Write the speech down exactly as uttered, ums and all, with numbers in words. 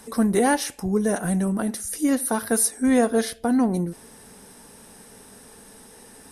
Sekundärspule eine um ein Vielfaches höhere Spannung in